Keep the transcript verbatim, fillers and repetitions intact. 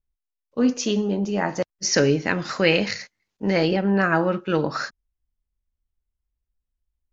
Wyt ti'n mynd i adael y swydd am chwech neu am naw o'r gloch?